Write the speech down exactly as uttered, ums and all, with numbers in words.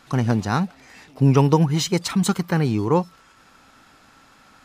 사건의 현장 궁정동 회식에 참석했다는 이유로